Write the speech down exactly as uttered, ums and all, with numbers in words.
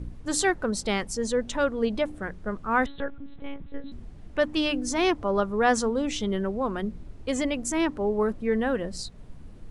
The circumstances are totally different from our circumstances, but the example of resolution in a woman is an example worth your notice.